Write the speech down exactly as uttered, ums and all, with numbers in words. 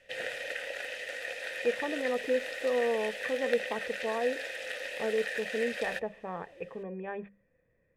E quando mi hanno chiesto cosa avevo fatto poi, ho detto sono incerta fra economia